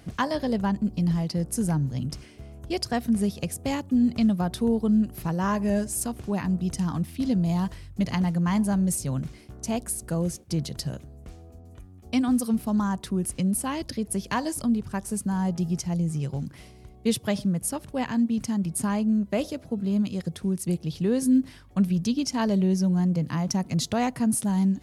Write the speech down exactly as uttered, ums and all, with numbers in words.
alle relevanten Inhalte zusammenbringt. Hier treffen sich Experten, Innovatoren, Verlage, Softwareanbieter und viele mehr mit einer gemeinsamen Mission: Tax Goes Digital. In unserem Format Tools Insight dreht sich alles um die praxisnahe Digitalisierung. Wir sprechen mit Softwareanbietern, die zeigen, welche Probleme ihre Tools wirklich lösen und wie digitale Lösungen den Alltag in Steuerkanzleien,